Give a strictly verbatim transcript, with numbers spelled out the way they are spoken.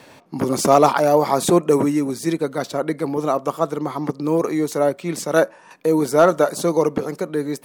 Mudan Saalax ayaa waxaa soo dhaweeyay wasiirka gaashaandhigga Mudan Cabdiqaadir Maxamed Nuur iyo saraakiil sare ee wasaaradda isagoo warbixin ka dhageystay